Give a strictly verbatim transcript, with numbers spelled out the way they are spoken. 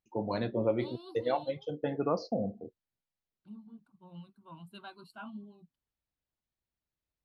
como Anne, então já vi que você Uhum. realmente entende do assunto. É muito bom, muito bom. Você vai gostar muito.